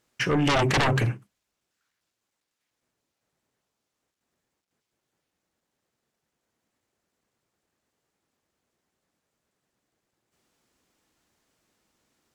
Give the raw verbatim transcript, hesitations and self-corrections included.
مش قول لي كده وكده.